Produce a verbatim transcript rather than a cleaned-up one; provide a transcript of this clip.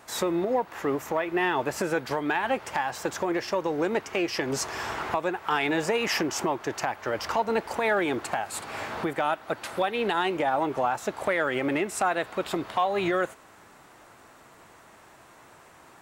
Some more proof right now. This is a dramatic test that's going to show the limitations of an ionization smoke detector. It's called an aquarium test. We've got a twenty-nine gallon glass aquarium, and inside I've put some polyurethane